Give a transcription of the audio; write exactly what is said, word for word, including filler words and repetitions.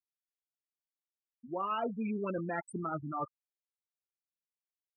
Why do you want to maximize an R?